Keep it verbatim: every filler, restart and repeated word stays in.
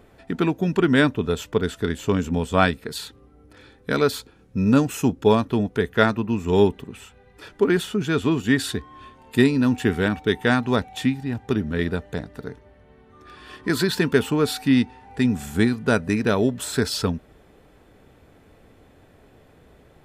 e pelo cumprimento das prescrições mosaicas. Elas não suportam o pecado dos outros. Por isso, Jesus disse: quem não tiver pecado, atire a primeira pedra. Existem pessoas que têm verdadeira obsessão